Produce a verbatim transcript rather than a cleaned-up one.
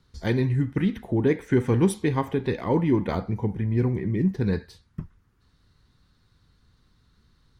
Einen Hybrid-Codec für verlustbehaftete Audiodatenkomprimierung im Internet.